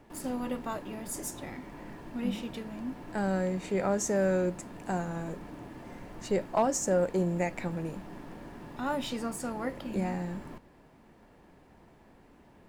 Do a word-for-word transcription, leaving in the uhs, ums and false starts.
So what about your sister? What is she doing? Uh, she also uh, she also in that company. Oh, she's also working. Yeah.